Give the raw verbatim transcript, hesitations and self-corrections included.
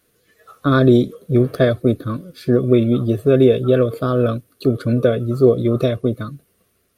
阿里犹太会堂是位于以色列耶路撒冷旧城的一座犹太会堂。